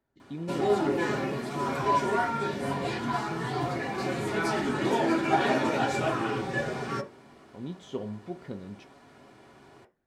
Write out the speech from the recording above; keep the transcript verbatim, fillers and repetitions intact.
因为你总不可能